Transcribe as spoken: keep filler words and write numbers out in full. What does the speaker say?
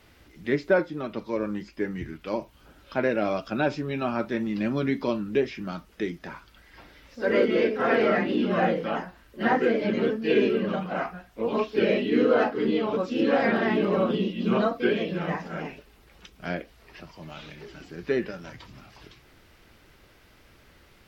弟子たちのところに来てみると、彼らは悲しみの果てに眠り込んでしまっていた。それで彼らに言われた。なぜ眠っているのか、起きて誘惑に陥らないように祈っていなさい。はい、そこまでにさせていただきます。